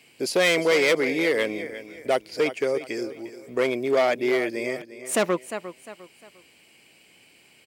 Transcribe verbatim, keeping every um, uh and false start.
The same way every year, and Doctor Sachuk is bringing new ideas in. Several, several, several, several.